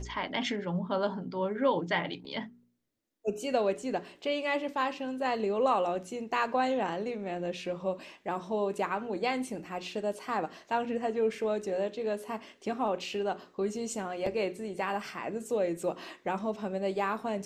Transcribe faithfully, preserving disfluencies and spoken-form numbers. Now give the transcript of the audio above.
菜，但是融合了很多肉在里面。我记得，我记得，这应该是发生在刘姥姥进大观园里面的时候，然后贾母宴请她吃的菜吧。当时她就说，觉得这个菜挺好吃的，回去想也给自己家的孩子做一做。然后旁边的丫鬟